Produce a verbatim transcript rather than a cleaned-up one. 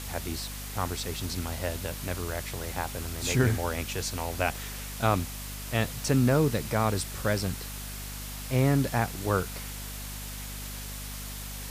have these conversations in my head that never actually happen, and they make sure. me more anxious and all of that. Um, and to know that God is present and at work